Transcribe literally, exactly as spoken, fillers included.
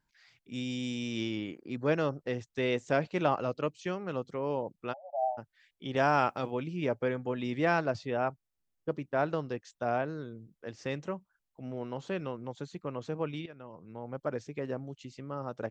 Y, y bueno, este, sabes que la, la otra opción, el otro plan era ir a, a Bolivia, pero en Bolivia, la ciudad capital donde está el, el centro, como no sé, no, no sé si conoces Bolivia, no, no me parece que haya muchísimas atracciones